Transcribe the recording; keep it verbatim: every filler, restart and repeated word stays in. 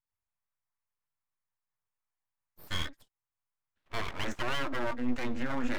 É, mas então eu não entendi o,